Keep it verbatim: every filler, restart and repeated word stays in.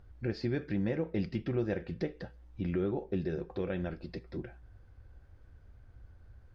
Recibe primero el título de arquitecta y luego el de doctora en arquitectura.